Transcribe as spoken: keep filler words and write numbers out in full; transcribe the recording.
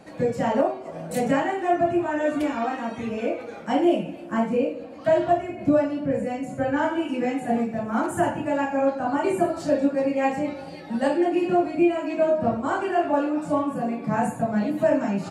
તો ચાલો ગજાનન ગણપતિ મહારાજને આહવાન આપીએ અને આજે કલ્પતિ ધ્વનિ પ્રેઝન્ટ્સ પ્રણાલી ઇવેન્ટ્સ અને તમામ સાથી કલાકારો તમારી સમક્ષ રજૂ કરી રહ્યા છે લગ્ન ગીતો, વિધિના ગીતો, ધમાકેદાર બોલિવૂડ સોંગ્સ અને ખાસ તમારી ફરમાઈશ.